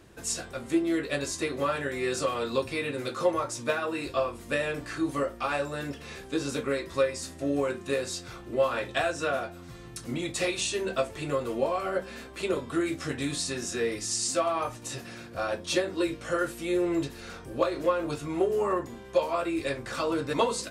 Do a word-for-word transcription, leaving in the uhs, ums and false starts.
A vineyard and estate winery is uh, located in the Comox Valley of Vancouver Island. This is a great place for this wine. As a mutation of Pinot Noir, Pinot Gris produces a soft, uh, gently perfumed white wine with more body and color than most